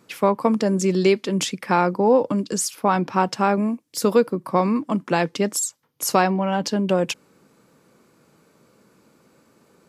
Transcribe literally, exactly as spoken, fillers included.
vorkommt, denn sie lebt in Chicago und ist vor ein paar Tagen zurückgekommen und bleibt jetzt zwei Monate in Deutschland.